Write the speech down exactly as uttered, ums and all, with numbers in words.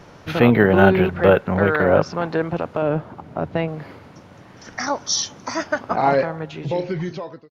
finger in Audra's butt and wake her up. Someone didn't put up a, a thing. Ouch. Alright, both of you talk at the